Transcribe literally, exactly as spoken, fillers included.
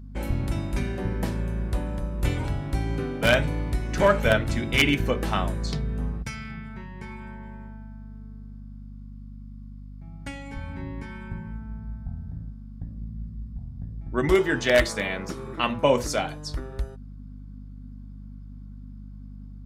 Then, torque them to eighty foot-pounds. Remove your jack stands on both sides.